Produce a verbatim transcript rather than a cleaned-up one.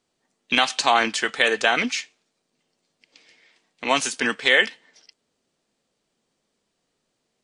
enough time to repair the damage. And once it's been repaired,